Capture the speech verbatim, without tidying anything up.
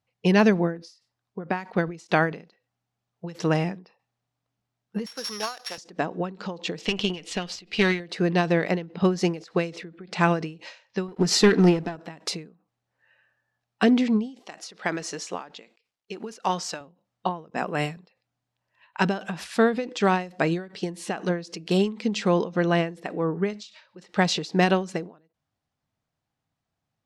In other words, we're back where we started, with land. This was not just about one culture thinking itself superior to another and imposing its way through brutality, though it was certainly about that too. Underneath that supremacist logic, it was also all about land. About a fervent drive by European settlers to gain control over lands that were rich with precious metals they wanted.